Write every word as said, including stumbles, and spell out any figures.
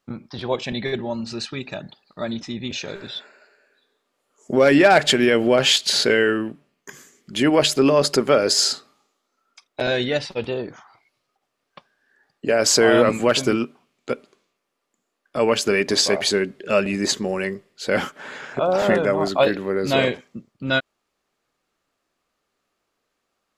Mm, Did you watch any good ones this weekend or any T V shows? Well, yeah, actually, I've watched. So, do you watch The Last of Us? Uh, yes, I do. Yeah, so I've Um, watched the, the I watched the latest sorry. episode early this morning. So, I think Oh, that right. was a I good one as well. no, no.